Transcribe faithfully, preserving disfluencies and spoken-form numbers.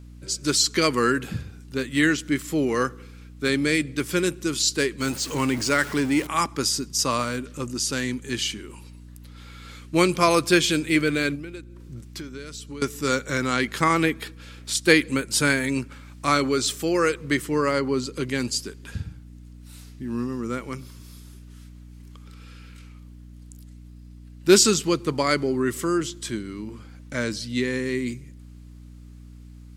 It's discovered that years before, they made definitive statements on exactly the opposite side of the same issue. One politician even admitted to this with uh, an iconic statement saying, "I was for it before I was against it." You remember that one? This is what the Bible refers to as yea